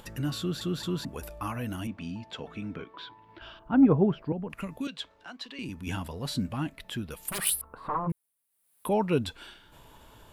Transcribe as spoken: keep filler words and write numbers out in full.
in association with R N I B Talking Books. I'm your host, Robert Kirkwood, and today we have a listen back to the first recorded